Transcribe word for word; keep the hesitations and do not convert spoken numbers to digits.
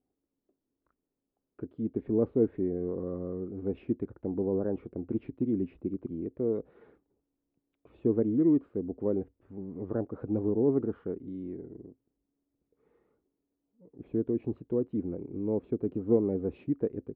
какие-то философии э, защиты, как там бывало раньше, там три четыре или четыре три. Это все варьируется буквально в, в рамках одного розыгрыша, и все это очень ситуативно. Но все-таки зонная защита — это